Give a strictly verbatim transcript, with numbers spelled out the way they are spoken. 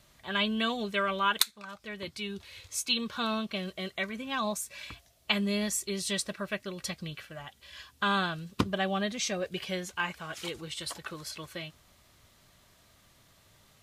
And I know there are a lot of people out there that do steampunk and, and everything else, and this is just the perfect little technique for that. Um, but I wanted to show it because I thought it was just the coolest little thing.